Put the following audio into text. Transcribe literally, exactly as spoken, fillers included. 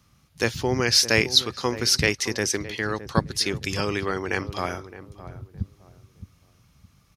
Their former estates were confiscated as imperial property of the Holy Roman Empire.